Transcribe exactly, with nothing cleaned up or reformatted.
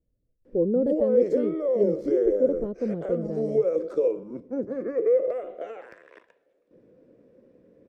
பொண்ணோட தங்கச்சி என் திருப்பி கூட பார்க்க மாட்டேங்கிறாங்க.